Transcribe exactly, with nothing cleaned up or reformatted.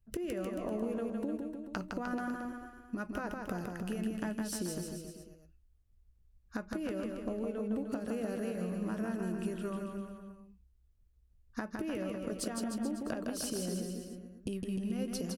Pio owilo buk akwana mapatpat gin abicel. Apio owilo buk ariyo ariyo marangi gi rom. Apio ochamo buk abicel i wi meja